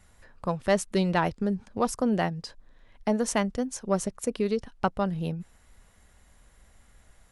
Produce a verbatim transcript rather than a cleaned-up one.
confessed the indictment, was condemned, and the sentence was executed upon him.